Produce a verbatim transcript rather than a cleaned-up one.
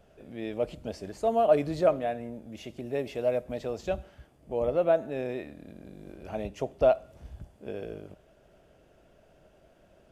Bir vakit meselesi ama ayıracağım yani bir şekilde bir şeyler yapmaya çalışacağım. Bu arada ben e, hani çok da e,